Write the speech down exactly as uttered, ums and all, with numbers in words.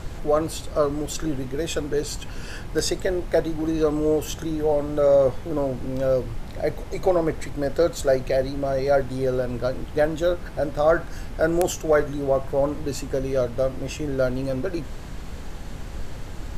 Ones are mostly regression based. The second categories are mostly on uh, you know uh, econometric methods like ARIMA, A R D L and Ganjar. And third and most widely worked on basically are the machine learning and the deep